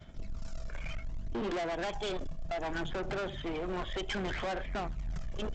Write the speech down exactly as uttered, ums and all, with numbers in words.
Y la verdad que para nosotros eh, hemos hecho un esfuerzo